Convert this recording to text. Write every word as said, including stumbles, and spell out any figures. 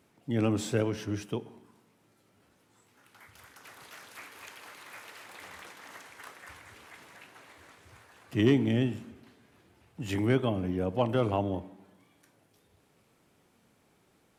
Ние нам се ушто. 대행의 징외강의 야반들 하모